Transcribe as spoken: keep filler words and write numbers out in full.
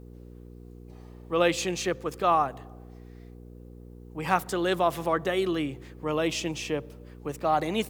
relationship with God. We have to live off of our daily relationship with God. Anything